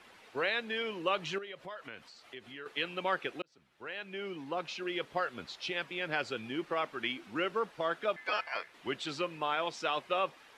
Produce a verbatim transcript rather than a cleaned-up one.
Brand new luxury apartments. If you're in the market, listen, brand new luxury apartments. Champion has a new property, River Park of God, which is a mile south of